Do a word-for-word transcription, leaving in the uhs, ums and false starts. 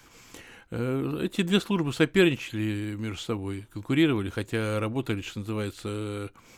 Эти две службы соперничали между собой, конкурировали, хотя работали, что называется,